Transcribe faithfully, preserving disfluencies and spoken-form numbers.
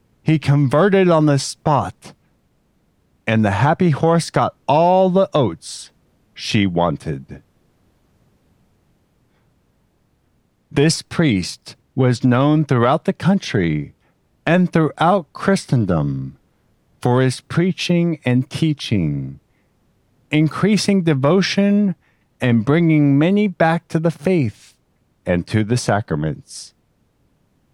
He converted on the spot, and the happy horse got all the oats she wanted. This priest was known throughout the country and throughout Christendom for his preaching and teaching, increasing devotion and bringing many back to the faith and to the sacraments.